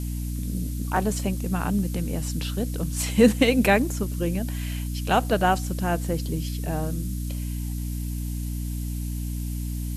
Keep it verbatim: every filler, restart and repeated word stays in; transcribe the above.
alles fängt immer an mit dem ersten Schritt, um es in Gang zu bringen. Ich glaube, da darfst du tatsächlich ähm,